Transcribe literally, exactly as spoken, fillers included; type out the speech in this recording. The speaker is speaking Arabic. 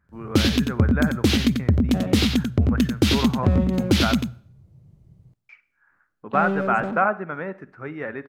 وقال لها الاغنيه دي كانت ليكي ومش هنصورها ومش عارف. وبعد بعد بعد ما ماتت هي قالت